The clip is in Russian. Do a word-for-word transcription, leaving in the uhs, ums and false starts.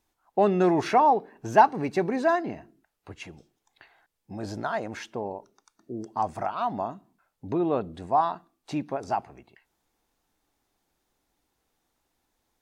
Он нарушал заповедь обрезания. Почему? Мы знаем, что у Авраама было два типа заповедей.